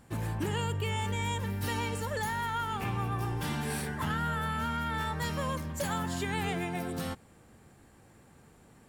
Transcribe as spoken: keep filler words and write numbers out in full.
Looking in the face of love, I'm ever touching.